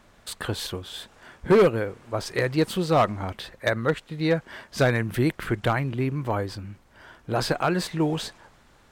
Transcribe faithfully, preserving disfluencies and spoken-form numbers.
Christus. Höre, was er dir zu sagen hat. Er möchte dir seinen Weg für dein Leben weisen. Lasse alles los,